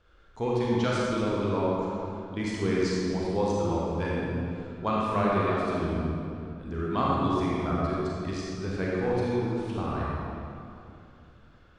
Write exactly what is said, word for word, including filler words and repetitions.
Caught him just below the lock, leastways what was the lock then, one Friday afternoon, and the remarkable thing about it is that I caught him with a fly.